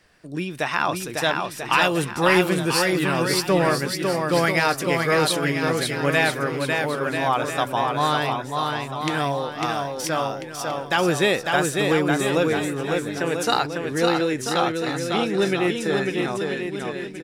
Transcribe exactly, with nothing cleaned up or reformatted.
leave the house. Leave except the house. I was braving the, the, you know, the storm and storm, going out to get groceries and whatever, whatever, ordering a lot of stuff online, online, you know, you know. So, so that was it. That was the way we were living. So it sucked. It really, really sucked. Being limited to, you know.